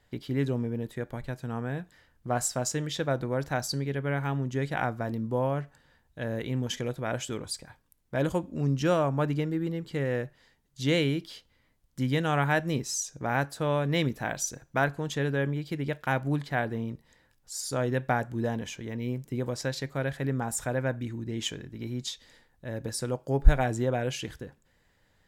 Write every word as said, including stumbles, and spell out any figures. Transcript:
که کلید رو میبینه توی پاکت نامه، وسوسه میشه و دوباره تصمیم میگیره بره همون جایی که اولین بار این مشکلات رو براش درست کرد. ولی خب اونجا ما دیگه میبینیم که جیک دیگه ناراحت نیست و حتی نمیترسه، بلکه اون چهره داره میگه که دیگه قبول کرده این سایده بد بودنش رو، یعنی دیگه واسهش یه کار خیلی مسخره و بیهوده‌ای شده، دیگه هیچ به اصطلاح قبح قضیه براش ریخته.